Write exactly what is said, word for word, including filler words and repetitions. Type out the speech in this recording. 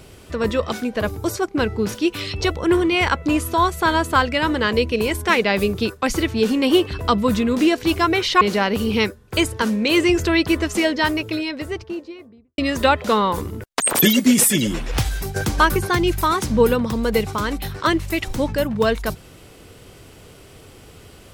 तवज्जो अपनी तरफ उस वक्त मरकूज की जब उन्होंने अपनी सौ साल सालगिरह मनाने के लिए स्काई डाइविंग की। और सिर्फ यही नहीं, अब वो जनूबी अफ्रीका में शामिल जा रही हैं। इस अमेजिंग स्टोरी की तफसील जानने के लिए विजिट कीजिए B B C news dot com. B B C Pakistani fast bowler Mohammad Irfan unfit होकर वर्ल्ड कप